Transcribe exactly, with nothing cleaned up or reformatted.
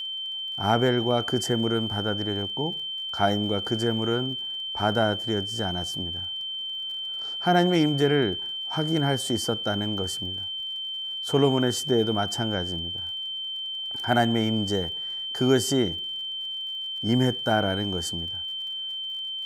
아벨과 그 제물은 받아들여졌고 가인과 그 제물은 받아들여지지 않았습니다. 하나님의 임재를 확인할 수 있었다는 것입니다. 솔로몬의 시대에도 마찬가지입니다. 하나님의 임재, 그것이 임했다라는 것입니다.